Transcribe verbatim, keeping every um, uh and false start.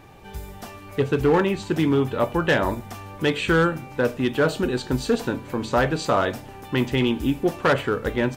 If the door needs to be moved up or down, make sure that the adjustment is consistent from side to side, maintaining equal pressure against